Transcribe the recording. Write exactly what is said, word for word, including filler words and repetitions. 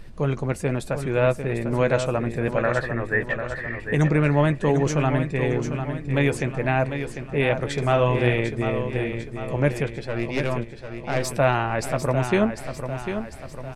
con el comercio de nuestra ciudad eh, no era solamente de palabras, sino de hechos. En un primer momento hubo solamente un medio centenar eh, aproximado de, de, de comercios que se adhirieron a esta, a esta promoción.